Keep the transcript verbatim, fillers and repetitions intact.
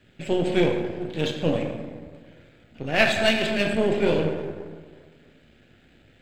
fulfilled at this point. The last thing that's been fulfilled